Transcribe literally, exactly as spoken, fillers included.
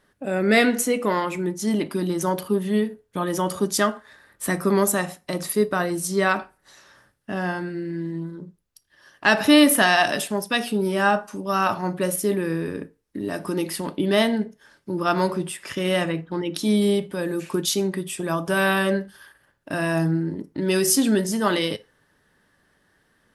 Euh, même, tu sais, quand je me dis que les entrevues, genre les entretiens, ça commence à f- être fait par les I A. Euh, Après, ça, je pense pas qu'une I A pourra remplacer le, la connexion humaine. Donc vraiment que tu crées avec ton équipe, le coaching que tu leur donnes. Euh, mais aussi, je me dis dans les